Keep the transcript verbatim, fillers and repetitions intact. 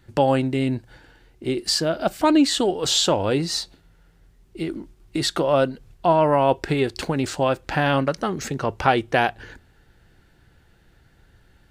binding. It's a, a funny sort of size. It, it's got an R R P of twenty-five pounds. I don't think I paid that.